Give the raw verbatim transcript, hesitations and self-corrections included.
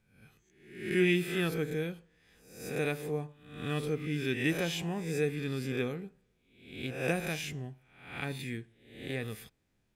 Purifie notre cœur. C'est à la fois une entreprise de détachement vis-à-vis de nos idoles et d'attachement à Dieu et à nos frères.